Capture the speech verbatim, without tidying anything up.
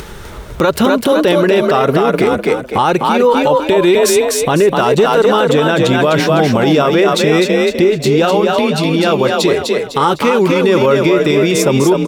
પ્રથમ તો તેમણે તારવ્યું કે આર્કિયોપ્ટેરિક્સ અને તાજેતરમાં જેના જીવાશ્મો મળી આવે છે તે ઝીઆઓન્ટીજિનિયા વચ્ચે આંખે ઉડીને વળગે તેવી સમૃદ્ધ